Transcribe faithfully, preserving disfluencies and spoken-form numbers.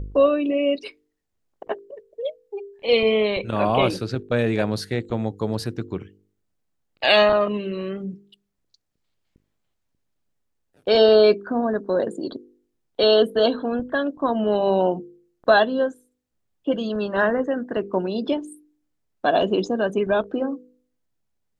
Spoiler. Eh, No, ok. eso se puede, digamos que, ¿cómo, cómo se te ocurre? Am, eh, ¿cómo le puedo decir? Eh, se juntan como varios criminales, entre comillas, para decírselo así rápido.